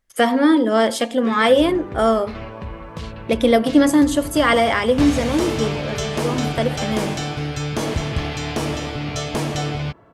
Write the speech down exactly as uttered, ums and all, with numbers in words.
فاهمة اللي هو شكل معين اه. لكن لو جيتي مثلا شفتي على عليهم زمان بيبقى الموضوع مختلف تماما.